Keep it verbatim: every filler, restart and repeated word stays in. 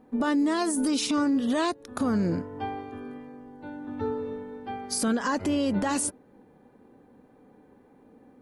به نزدشان رد کن. صنعت دست